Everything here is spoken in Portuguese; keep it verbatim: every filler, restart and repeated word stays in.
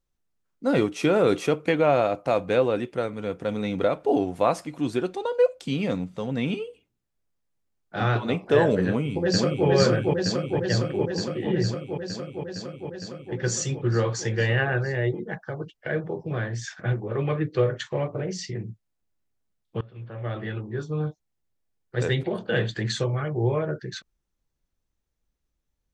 Não, eu tinha, eu tinha pego a tabela ali pra, me- pra me lembrar. Pô, o Vasco e Cruzeiro estão na meiuquinha, não estão nem, não Ah, tão nem não. É, tão já ruim, começou ruim, agora, ruim, né? ruim. Daqui a pouco fica cinco jogos sem ganhar, né? Aí acaba que cai um pouco mais. Agora uma vitória te coloca lá em cima. Enquanto não tá valendo mesmo, né? Mas é É, importante, tem que somar agora, tem que